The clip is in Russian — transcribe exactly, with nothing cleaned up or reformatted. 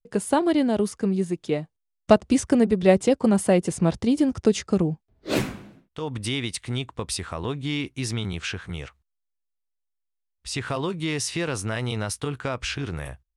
Саммари на русском языке. Подписка на библиотеку на сайте смарт ридинг точка ру. топ девять книг по психологии, изменивших мир. Психология – сфера знаний настолько обширная,